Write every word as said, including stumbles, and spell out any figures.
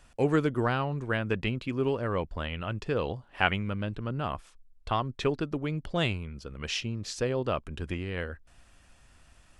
Over the ground ran the dainty little aeroplane until, having momentum enough, Tom tilted the wing planes and the machine sailed up into the air.